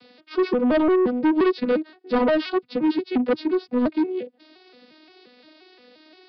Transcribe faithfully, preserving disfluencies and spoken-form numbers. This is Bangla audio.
ছোটবেলার বন্ধু হয়েছিল, যার সবচেয়ে বেশি চিন্তা ছিল স্নেহাকে নিয়ে।